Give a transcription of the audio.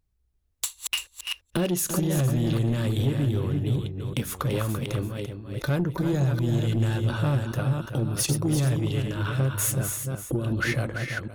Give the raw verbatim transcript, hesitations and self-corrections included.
Alice kuri yabiire nayiha ebiyoni efuka yamutema kandi kuri yabiire nabihata omusyo gwe yabiire nahatisa gwamusharasha.